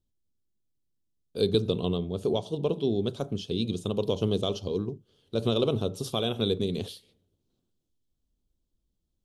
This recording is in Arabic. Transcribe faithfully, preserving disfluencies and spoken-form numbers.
جدا انا موافق، واعتقد برضه مدحت مش هيجي، بس انا برضه عشان ما يزعلش هقول له. لكن غالبا هتصف علينا احنا الاثنين يعني.